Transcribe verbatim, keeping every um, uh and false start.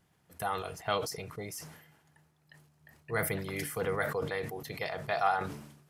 downloads helps increase revenue for the record label to get a better um,